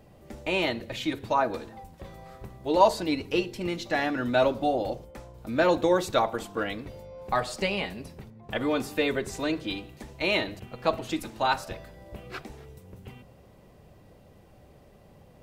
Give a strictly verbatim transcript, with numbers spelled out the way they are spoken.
and a sheet of plywood. We'll also need an eighteen inch diameter metal bowl, a metal door stopper spring, our stand, everyone's favorite slinky, and a couple sheets of plastic.